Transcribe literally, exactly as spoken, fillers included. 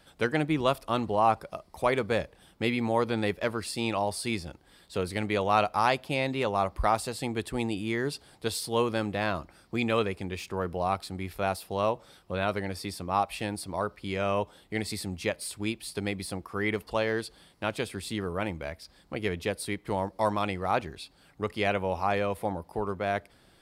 they're going to be left unblocked uh, quite a bit, maybe more than they've ever seen all season. So there's going to be a lot of eye candy, a lot of processing between the ears to slow them down. We know they can destroy blocks and be fast flow. Well, now they're going to see some options, some R P O. You're going to see some jet sweeps to maybe some creative players, not just receiver running backs. Might give a jet sweep to Ar- Armani Rogers, rookie out of Ohio, former quarterback.